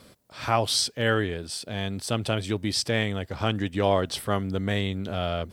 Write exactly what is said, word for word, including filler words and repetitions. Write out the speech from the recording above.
house areas, and sometimes you'll be staying like a hundred yards from the main uh,